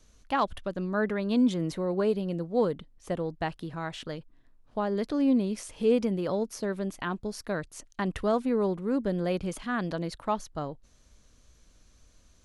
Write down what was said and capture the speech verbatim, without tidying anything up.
"Scalped by the murdering Injuns who are waiting in the wood," said old Becky harshly, while little Eunice hid in the old servant's ample skirts, and twelve-year-old Reuben laid his hand on his crossbow.